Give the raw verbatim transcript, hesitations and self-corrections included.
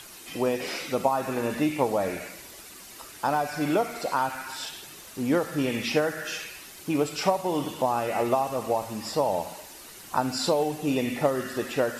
with the Bible in a deeper way. And as he looked at the European church, he was troubled by a lot of what he saw. And so he encouraged the church